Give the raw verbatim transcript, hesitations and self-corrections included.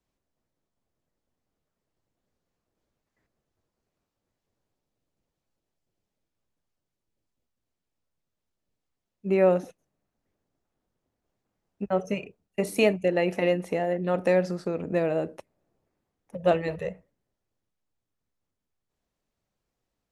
Dios, no, sí, se siente la diferencia del norte versus sur, de verdad, totalmente.